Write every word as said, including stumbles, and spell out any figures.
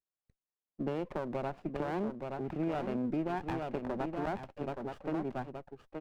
Beheko grafikoan urriaren bira arteko datuak erakusten